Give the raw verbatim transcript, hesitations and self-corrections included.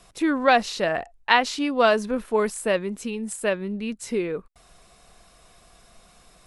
to Russia as she was before seventeen seventy-two.